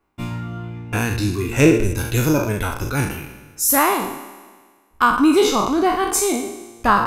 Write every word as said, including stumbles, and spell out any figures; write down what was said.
and he will help in the development of the country. Sir, আপনি যে স্বপ্ন দেখাচ্ছেন তা